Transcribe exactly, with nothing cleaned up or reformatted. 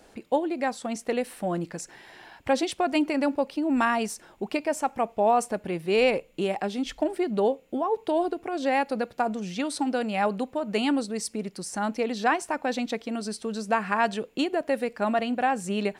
ou ligações telefônicas. Para a gente poder entender um pouquinho mais o que, que essa proposta prevê, a gente convidou o autor do projeto, o deputado Gilson Daniel, do Podemos do Espírito Santo, e ele já está com a gente aqui nos estúdios da rádio e da T V Câmara em Brasília.